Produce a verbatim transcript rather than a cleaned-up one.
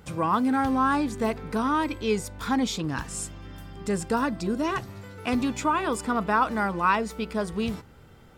wrong in our lives that God is punishing us. Does God do that? And do trials come about in our lives because we've